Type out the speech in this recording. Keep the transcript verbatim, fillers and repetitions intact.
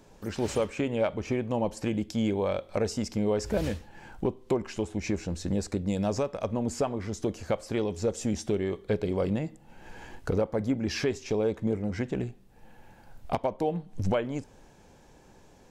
Пришло сообщение об очередном обстреле Киева российскими войсками. Вот только что случившемся несколько дней назад, одном из самых жестоких обстрелов за всю историю этой войны, когда погибли шесть человек мирных жителей, а потом в больнице